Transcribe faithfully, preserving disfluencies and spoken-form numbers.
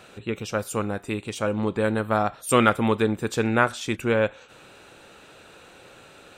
یک کشور سنتی، یک کشور مدرن و سنت و مدرنیته چه نقشی توی